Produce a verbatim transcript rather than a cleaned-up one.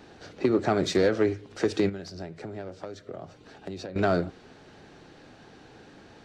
People coming to you every fifteen minutes and saying, can we have a photograph? And you say, no.